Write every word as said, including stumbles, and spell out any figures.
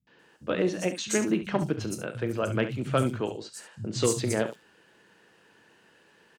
but is extremely competent at things like making phone calls and sorting out